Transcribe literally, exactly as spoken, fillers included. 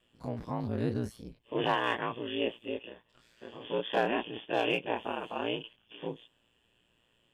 comprendre le dossier. Faut que j'en rencontre, faut que j'y explique. Là. Faut que ça reste historique à cent cinq. Faut que